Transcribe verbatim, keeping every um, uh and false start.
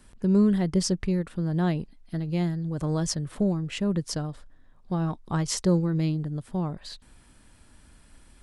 The moon had disappeared from the night, and again, with a lessened form, showed itself, while I still remained in the forest.